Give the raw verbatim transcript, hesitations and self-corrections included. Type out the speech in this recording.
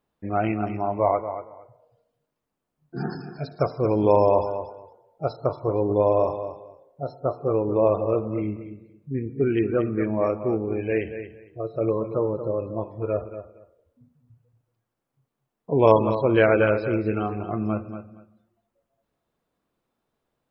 أجمعين. أما بعد، أستغفر الله أستغفر الله أستغفر الله ربي من كل ذنب وأتوب إليه وأسأله التوبة والمغفرة. اللهم صل على سيدنا محمد